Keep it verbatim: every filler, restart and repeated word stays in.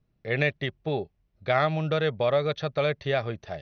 ଏଣେ ଟିପୁ, ଗାଁ ମୁଣ୍ଡରେ ବରଗଛ ତଳେ ଠିଆ ହୋଇଥାଏ ।